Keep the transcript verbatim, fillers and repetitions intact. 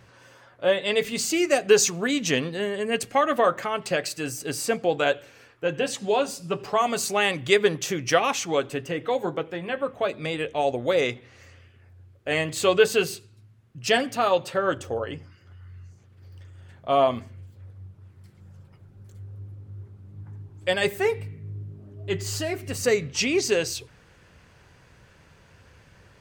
Uh, and if you see that this region, and it's part of our context, is, is simple, that, that this was the promised land given to Joshua to take over, but they never quite made it all the way. And so this is Gentile territory. Um, and I think it's safe to say Jesus